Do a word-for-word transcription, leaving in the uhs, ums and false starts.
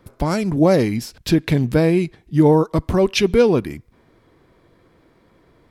Find ways to convey your approachability.